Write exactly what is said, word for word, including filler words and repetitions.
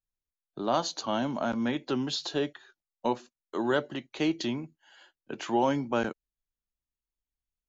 Last time I made the mistake of replicating a drawing by